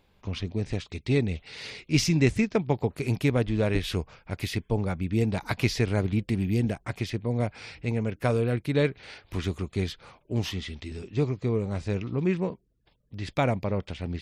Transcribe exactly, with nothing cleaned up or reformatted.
consecuencias que tiene, y sin decir tampoco que, en qué va a ayudar eso a que se ponga vivienda, a que se rehabilite vivienda, a que se ponga en el mercado del alquiler, pues yo creo que es un sinsentido. Yo creo que van a hacer lo mismo, disparan para otras administraciones.